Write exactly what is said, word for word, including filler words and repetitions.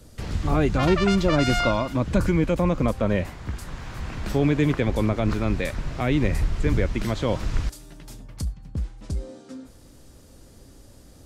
はい、だいぶいいんじゃないですか。全く目立たなくなったね。遠目で見てもこんな感じなんで、あ、いいね。全部やっていきましょう。